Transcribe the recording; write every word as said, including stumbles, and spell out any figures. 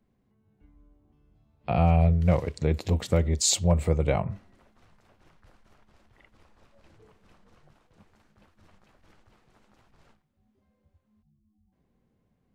Uh, no, it, it looks like it's one further down.